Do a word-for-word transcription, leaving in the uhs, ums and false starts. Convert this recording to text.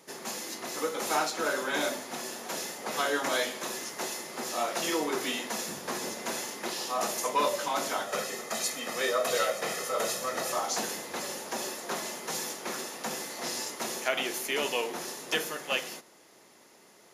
But the faster I ran, the higher my uh, heel would be uh, above contact. Like it would just be way up there, I think, if I was running faster. How do you feel though? Different, like